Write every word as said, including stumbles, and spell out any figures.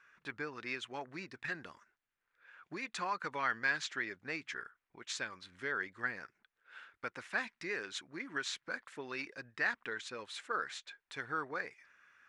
Adaptability is what we depend on. We talk of our mastery of nature, which sounds very grand. But the fact is, we respectfully adapt ourselves first to her way.